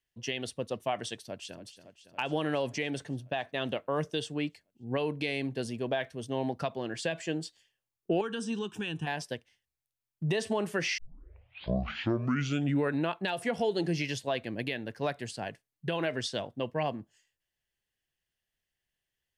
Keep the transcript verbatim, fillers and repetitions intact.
Jameis puts up five or six touchdowns. I want to know if Jameis comes back down to earth this week. Road game. Does he go back to his normal couple interceptions? Or does he look fantastic? This one for sure. For some reason, you are not. Now, if you're holding because you just like him, again, the collector side, don't ever sell. No problem.